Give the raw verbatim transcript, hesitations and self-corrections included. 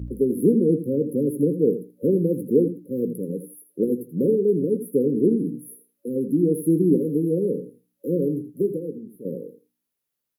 But the Zimmer Podcast Network, home of great podcasts like Marilyn Lightstone Reads, Idea City on the Air, and The Garden Show.